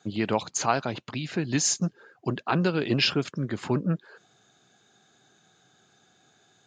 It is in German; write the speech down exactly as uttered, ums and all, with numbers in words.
jedoch zahlreich Briefe, Listen und andere Inschriften gefunden,